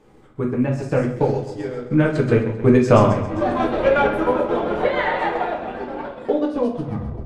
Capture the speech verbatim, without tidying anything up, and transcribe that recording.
with the necessary force, notably with its army. All the talk